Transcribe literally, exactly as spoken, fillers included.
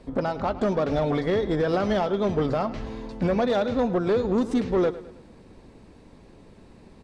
இப்போ நான் காட்டுறேன் பாருங்கள் உங்களுக்கு. இது எல்லாமே அருகம்புல் தான். இந்த மாதிரி அருகம்புல் ஊசி புல்